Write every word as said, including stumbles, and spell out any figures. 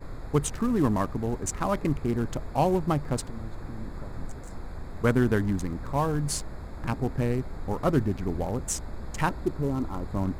What's truly remarkable is how I can cater to all of my customers' payment preferences. Whether they're using cards, Apple Pay, or other digital wallets, Tap to Pay on iPhone